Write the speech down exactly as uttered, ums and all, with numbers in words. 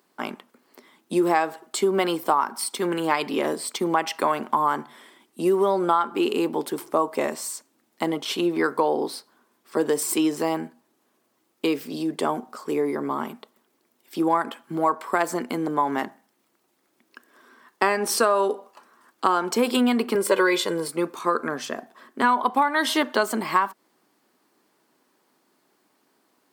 mind. You have too many thoughts, too many ideas, too much going on. You will not be able to focus and achieve your goals for this season if you don't clear your mind, if you aren't more present in the moment. And so, um, taking into consideration this new partnership. Now, a partnership doesn't have